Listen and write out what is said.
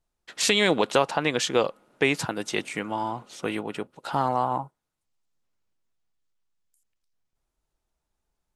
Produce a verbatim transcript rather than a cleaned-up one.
是因为我知道他那个是个悲惨的结局吗？所以我就不看了。